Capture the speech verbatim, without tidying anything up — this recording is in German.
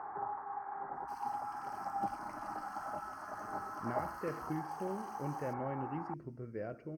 Nach der Prüfung und der neuen Risikobewertung